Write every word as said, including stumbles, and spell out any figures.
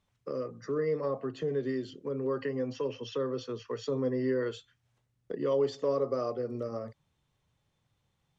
uh, dream opportunities when working in social services for so many years that you always thought about. And uh,